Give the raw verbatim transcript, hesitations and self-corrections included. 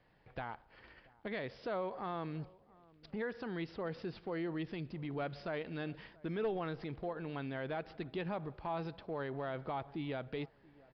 that. Okay, so um, here are some resources for your RethinkDB website, and then the middle one is the important one there. That's the GitHub repository where I've got the uh, basic